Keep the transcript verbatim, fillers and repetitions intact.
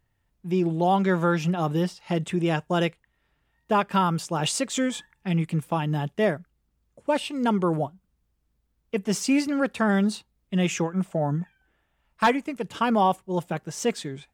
the longer version of this, head to theathletic.com slash Sixers, and you can find that there. Question number one. If the season returns in a shortened form, how do you think the time off will affect the Sixers?